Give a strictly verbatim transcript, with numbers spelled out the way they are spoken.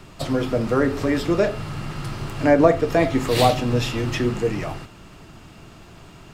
The customer's been very pleased with it, and I'd like to thank you for watching this YouTube video.